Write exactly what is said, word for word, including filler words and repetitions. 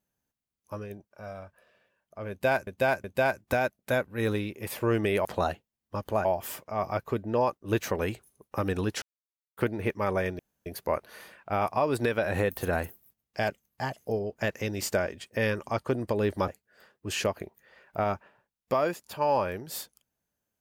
I mean, uh, I mean that that that that that really it threw me off play. My play off. Uh, I could not literally. I mean, literally couldn't hit my landing spot. Uh, I was never ahead today, at at all at any stage, and I couldn't believe my. It was shocking. Uh, both times,